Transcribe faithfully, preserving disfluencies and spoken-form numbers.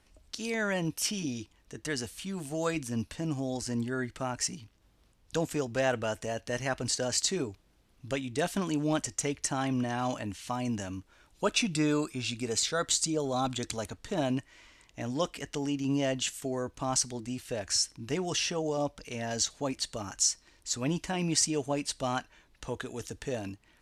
guarantee that there's a few voids and pinholes in your epoxy. Don't feel bad about that. That happens to us too. But you definitely want to take time now and find them. What you do is you get a sharp steel object like a pen and look at the leading edge for possible defects. They will show up as white spots. So anytime you see a white spot, poke it with the pen.